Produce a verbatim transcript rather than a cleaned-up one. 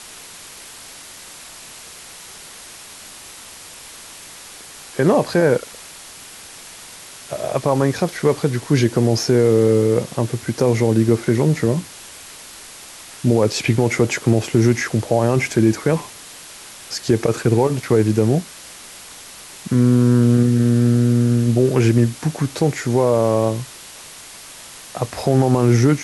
Et non, après, à part Minecraft, tu vois, après, du coup, j'ai commencé euh, un peu plus tard, genre League of Legends, tu vois. Bon, bah, typiquement, tu vois, tu commences le jeu, tu comprends rien, tu te fais détruire. Ce qui est pas très drôle, tu vois, évidemment. Hum, bon, j'ai mis beaucoup de temps, tu vois, à, à prendre en main le jeu,